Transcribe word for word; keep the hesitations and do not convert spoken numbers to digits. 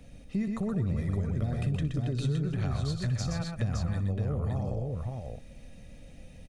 He accordingly went back into the deserted house and sat down in the lower hall.